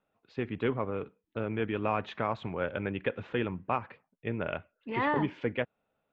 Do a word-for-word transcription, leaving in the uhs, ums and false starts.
say if you do have a uh, maybe a large scar somewhere, and then you get the feeling back in there, yeah. you probably forget